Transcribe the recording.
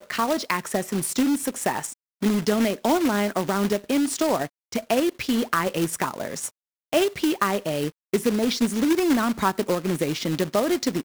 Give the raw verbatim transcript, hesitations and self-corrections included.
college access and student success when you donate online or round up in-store to A P I A Scholars. A P I A is the nation's leading nonprofit organization devoted to the